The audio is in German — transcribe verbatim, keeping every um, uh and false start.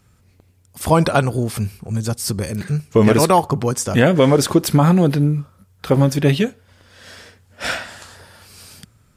Freund anrufen, um den Satz zu beenden. Wollen wir das, hat auch Geburtstag. Ja, wollen wir das kurz machen und dann treffen wir uns wieder hier?